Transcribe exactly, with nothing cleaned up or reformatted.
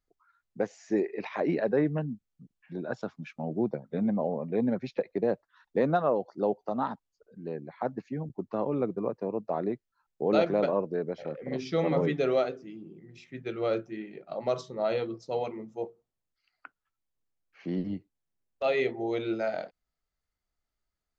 بس الحقيقه دايما للاسف مش موجوده، لان ما لان ما فيش تاكيدات. لان انا لو لو اقتنعت لحد فيهم كنت هقول لك دلوقتي، هرد عليك واقول لك لا طيب، الارض يا باشا مش يوم ما في كرويه. دلوقتي مش في دلوقتي أقمار صناعية بتصور من فوق؟ في طيب وال